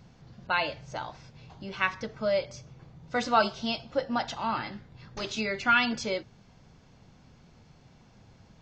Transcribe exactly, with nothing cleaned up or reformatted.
by itself. You have to put, first of all, you can't put much on, which you're trying to